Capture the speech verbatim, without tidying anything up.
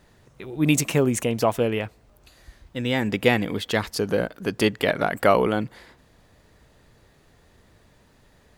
we need to kill these games off earlier. In the end, again, it was Jota that, that did get that goal, and